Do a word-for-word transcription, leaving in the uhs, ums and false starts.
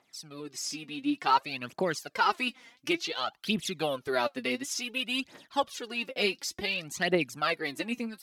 Smooth C B D coffee, and of course the coffee gets you up, keeps you going throughout the day. The C B D helps relieve aches, pains, headaches, migraines, anything that's